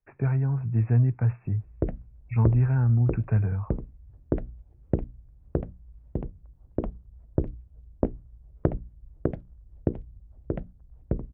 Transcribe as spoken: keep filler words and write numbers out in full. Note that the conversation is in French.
Expérience des années passées. J'en dirai un mot tout à l'heure.